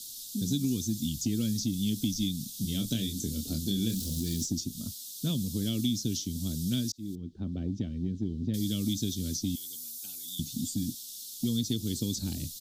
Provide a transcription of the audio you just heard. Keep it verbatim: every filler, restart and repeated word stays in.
可是如果是以阶段性，因为毕竟你要带领整个团队认同这件事情嘛。那我们回到绿色循环，那其实我坦白讲一件事，我们现在遇到绿色循环，其实有一个蛮大的议题是用一些回收材